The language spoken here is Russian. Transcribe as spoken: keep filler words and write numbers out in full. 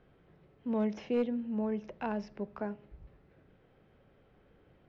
мультфильм мульт азбука